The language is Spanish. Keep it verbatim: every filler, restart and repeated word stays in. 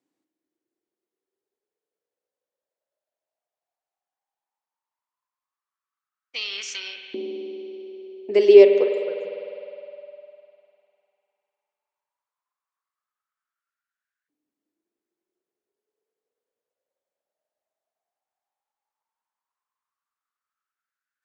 Sí, sí. Del Liverpool.